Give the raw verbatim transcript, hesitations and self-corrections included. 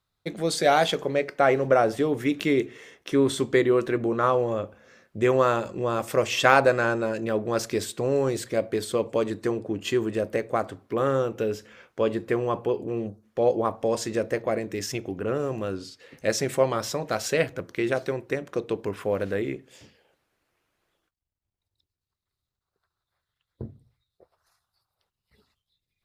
que que você acha? Como é que tá aí no Brasil? Eu vi que, que o Superior Tribunal uma- deu uma, uma afrouxada na, na- em algumas questões, que a pessoa pode ter um cultivo de até quatro plantas, pode ter uma, po- um po- uma posse de até quarenta e cinco gramas. Essa informação tá certa? Porque já tem um tempo que eu tô por fora daí.